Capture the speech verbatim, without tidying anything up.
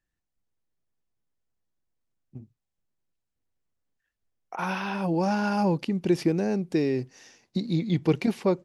Ah, wow, qué impresionante. ¿Y, y, y por qué fue?